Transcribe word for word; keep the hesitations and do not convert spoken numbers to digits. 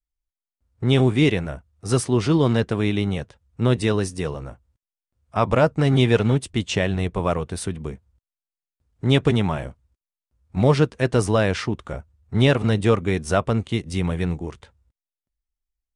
Не уверена, заслужил он этого или нет, но дело сделано. Обратно не вернуть печальные повороты судьбы. Не понимаю. Может, это злая шутка, нервно дергает запонки Дима Венгурт.